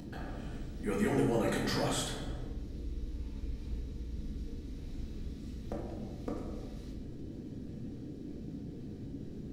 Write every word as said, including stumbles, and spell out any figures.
You're the only one I can trust.